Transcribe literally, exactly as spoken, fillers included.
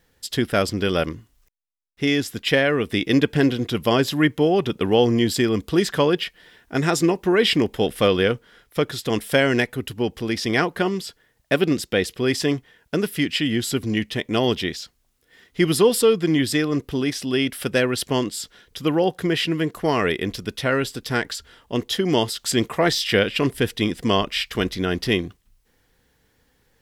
two thousand eleven. He is the chair of the Independent Advisory Board at the Royal New Zealand Police College and has an operational portfolio focused on fair and equitable policing outcomes, evidence-based policing, and the future use of new technologies. He was also the New Zealand Police lead for their response to the Royal Commission of Inquiry into the terrorist attacks on two mosques in Christchurch on fifteenth of March twenty nineteen.